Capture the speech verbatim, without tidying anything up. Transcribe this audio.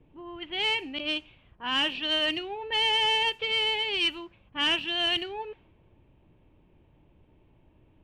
Vous aimez, à genoux mettez-vous, à genoux